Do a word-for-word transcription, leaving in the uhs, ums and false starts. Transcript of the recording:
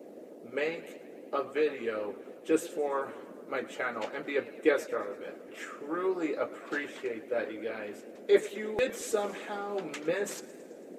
make a video just for my channel and be a guest star of it. Truly appreciate that, you guys. If you did somehow miss